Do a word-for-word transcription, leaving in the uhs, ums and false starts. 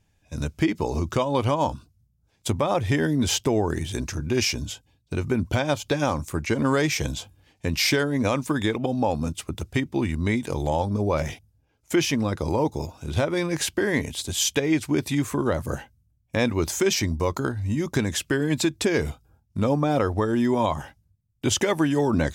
and the people who call it home. It's about hearing the stories and traditions that have been passed down for generations and sharing unforgettable moments with the people you meet along the way. Fishing like a local is having an experience that stays with you forever. And with Fishing Booker, you can experience it too, no matter where you are. Discover your next